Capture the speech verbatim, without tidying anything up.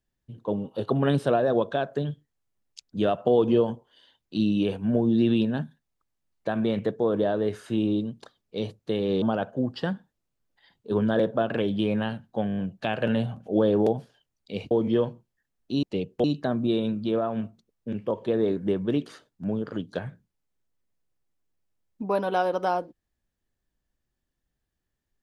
Con- es como una ensalada de aguacate, lleva pollo y es muy divina. También te podría decir, este, maracucha, es una arepa rellena con carne, huevo, eh, pollo y también lleva un, un toque de, de bricks muy rica. Bueno, la verdad,